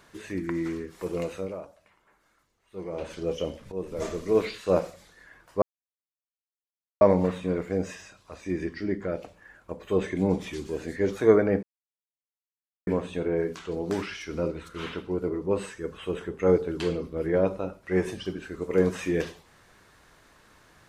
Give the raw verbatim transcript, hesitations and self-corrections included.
Sivi podnosara, stoga srdačan pozdrav i dobrodošlica. Vama Monsignore Francis Assisi Čulikar, apostolski nuncij u Bosni i Hercegovini, Monsignore Tomo Vušiću, nadbiskup metropolita Bosanski, apostolski upravitelj Vojnog marijata, predsjedniče biskupske konferencije,